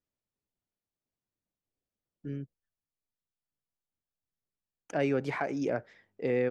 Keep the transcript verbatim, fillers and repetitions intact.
مم. ايوه دي حقيقة.